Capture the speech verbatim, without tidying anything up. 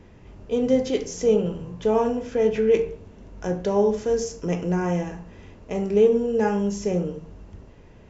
Inderjit Singh, John Frederick Adolphus Mcnair and Lim Nang Seng